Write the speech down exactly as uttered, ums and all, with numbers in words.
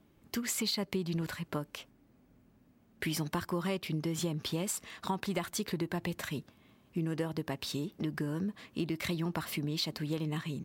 tous échappés d'une autre époque. Puis on parcourait une deuxième pièce remplie d'articles de papeterie. Une odeur de papier, de gomme et de crayons parfumés chatouillait les narines.